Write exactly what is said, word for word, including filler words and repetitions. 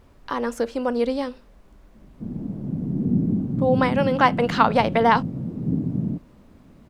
อ่านหนังสือพิมพ์วันนี้หรือยังรู้ไหมเรื่องนึงกลายเป็นข่าวใหญ่ไปแล้ว